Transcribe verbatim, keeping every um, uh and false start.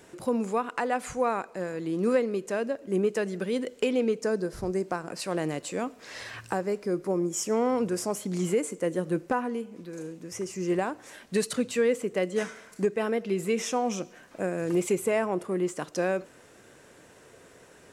promouvoir à la fois euh, les nouvelles méthodes, les méthodes hybrides et les méthodes fondées par, sur la nature, avec euh, pour mission de sensibiliser, c'est-à-dire de parler de, de ces sujets-là, de structurer, c'est-à-dire de permettre les échanges euh, nécessaires entre les startups.